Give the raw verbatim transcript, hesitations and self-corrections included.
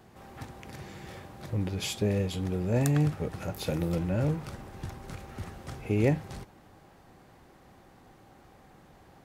Under the stairs under there, but that's another no. Here.